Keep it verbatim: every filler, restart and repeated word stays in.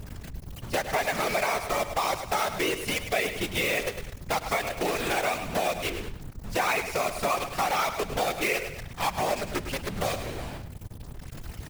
जखन हमरा सँ पास्ता बेसी पैघ गेल तखन ओ नरम भऽ गेल, जाहि सँ सब खराब भऽ गेल आ हम दुखित भऽ गेलहुँ।